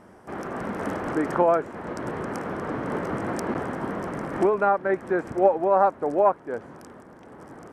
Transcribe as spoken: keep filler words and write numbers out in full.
because we'll not make this, we'll have to walk this.